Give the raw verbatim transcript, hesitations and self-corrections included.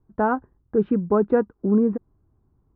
जाता तशी बचत उणी